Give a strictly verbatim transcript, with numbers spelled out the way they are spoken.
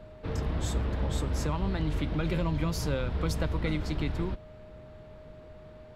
On saute, on saute. C'est vraiment magnifique, malgré l'ambiance euh, post-apocalyptique et tout.